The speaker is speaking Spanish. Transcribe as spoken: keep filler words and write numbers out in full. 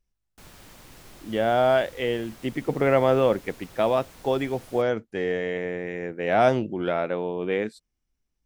Ya el típico programador que picaba código fuerte de Angular o de eso,